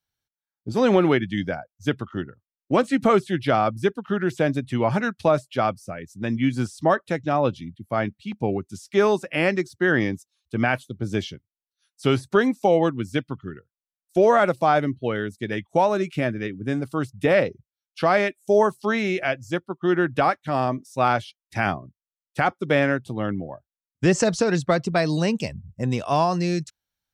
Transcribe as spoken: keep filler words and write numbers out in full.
There's only one way to do that, ZipRecruiter. Once you post your job, ZipRecruiter sends it to one hundred plus job sites and then uses smart technology to find people with the skills and experience to match the position. So spring forward with ZipRecruiter. Four out of five employers get a quality candidate within the first day. Try it for free at ZipRecruiter.com slash town. Tap the banner to learn more. This episode is brought to you by Lincoln and the all-new